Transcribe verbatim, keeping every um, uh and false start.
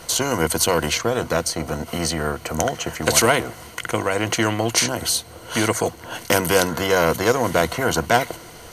Assume if it's already shredded, that's even easier to mulch if you that's want right. to. That's right. Go right into your mulch. Nice. Beautiful. And then the, uh, the other one back here is a back